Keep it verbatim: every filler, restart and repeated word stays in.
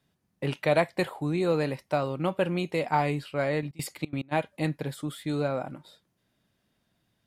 El carácter judío del Estado no permite a Israel discriminar entre sus ciudadanos.